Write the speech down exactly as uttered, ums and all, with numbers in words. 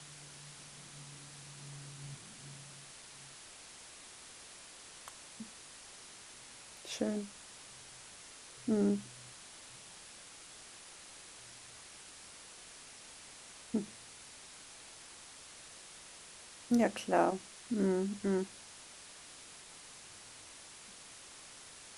Schön. Mhm. Hm. Ja klar. Mhm, mhm.